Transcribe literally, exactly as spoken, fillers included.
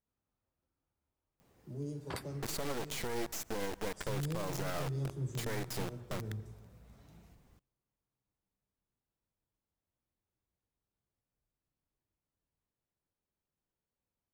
Some of the traits that, that Coach calls out, traits of, of